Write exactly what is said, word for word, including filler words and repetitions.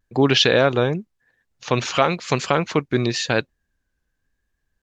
mongolische Airline. Von Frank, von Frankfurt bin ich halt